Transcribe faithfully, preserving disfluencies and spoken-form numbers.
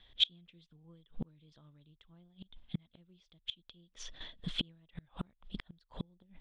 She enters the wood where it is already twilight, and at every step she takes, the fear at her heart becomes colder